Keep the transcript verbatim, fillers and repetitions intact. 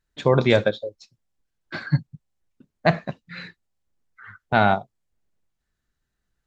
छोड़ दिया था शायद से। हाँ।